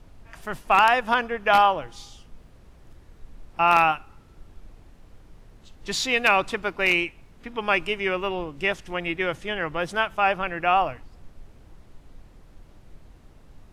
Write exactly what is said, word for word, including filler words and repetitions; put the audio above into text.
for five hundred dollars. Uh, just so you know, typically people might give you a little gift when you do a funeral, but it's not five hundred dollars.